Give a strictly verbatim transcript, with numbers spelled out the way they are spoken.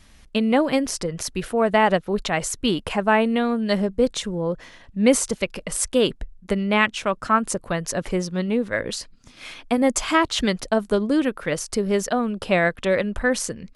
In no instance before that of which I speak have I known the habitual, mystific escape the natural consequence of his manoeuvres, an attachment of the ludicrous to his own character and person,